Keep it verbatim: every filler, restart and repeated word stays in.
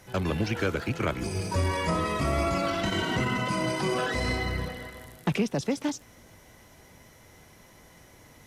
Amb la música de Hit Ràdio. Aquestes festes